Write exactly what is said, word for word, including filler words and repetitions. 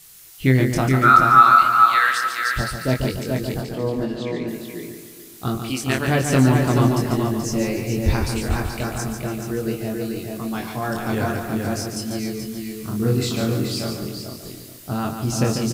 hear him talk about how in years, years, decades, decades, pastoral ministry, um, he's never had someone come up to him and say, "Hey, Pastor, I've got something really heavy on my heart. I got to confess it to you. I'm really struggling with something." Uh, he says he's